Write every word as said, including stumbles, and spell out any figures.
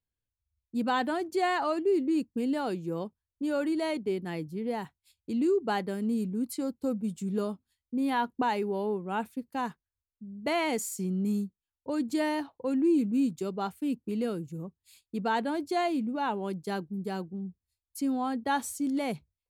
Ìbàdàn jẹ́ olú-ìlú ìpínlẹ̀ Ọ̀yọ́ ní orílẹ̀-èdè Nàìjíríà. Ìlú Ìbàdàn ni ìlú tí ó tóbi jùlọ ní apá ìwọ̀-oòrùn Áfíríkà, bẹ́ẹ̀ sì ni ó jẹ́ olú-ìlú ìjọba fún ìpínlẹ̀ Ọ̀yọ́. Ìbàdàn jẹ́ ìlú àwọn jagunjagun tí wọ́n dá sílẹ̀